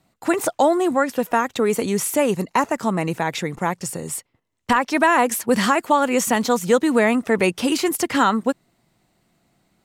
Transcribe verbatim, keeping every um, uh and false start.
Quince only works with factories that use safe and ethical manufacturing practices. Pack your bags with high-quality essentials you'll be wearing for vacations to come with